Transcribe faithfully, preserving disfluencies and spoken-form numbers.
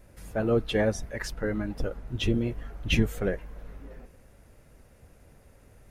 Fellow jazz experimenter Jimmy Giuffre.